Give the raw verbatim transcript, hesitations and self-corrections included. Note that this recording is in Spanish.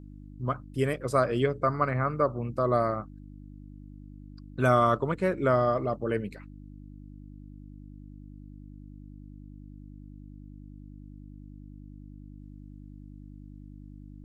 ma- tiene, o sea, ellos están manejando a punta la, la, ¿cómo es que? La, la polémica.